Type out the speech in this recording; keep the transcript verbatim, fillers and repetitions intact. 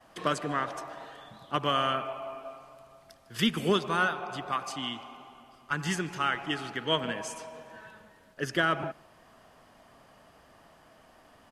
Spaß gemacht. Aber wie groß war die Party an diesem Tag, Jesus geboren ist? Es gab